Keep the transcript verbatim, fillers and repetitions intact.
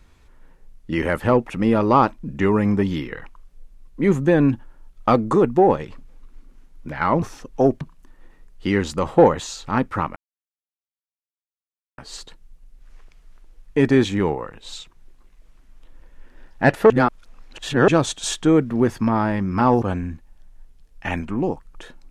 You have helped me a lot during the year. You've been a good boy. Now, open. Here's the horse I promised. It is yours. At first, I just stood with my mouth open and looked.